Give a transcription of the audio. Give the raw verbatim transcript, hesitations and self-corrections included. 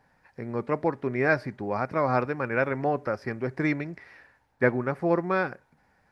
En otra oportunidad, si tú vas a trabajar de manera remota haciendo streaming, de alguna forma